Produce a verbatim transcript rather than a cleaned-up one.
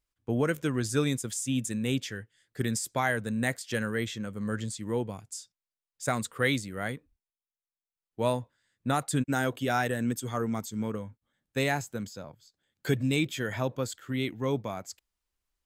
But what if the resilience of seeds in nature could inspire the next generation of emergency robots? Sounds crazy, right? Well, not to Naoki Aida and Mitsuharu Matsumoto. They asked themselves, could nature help us create robots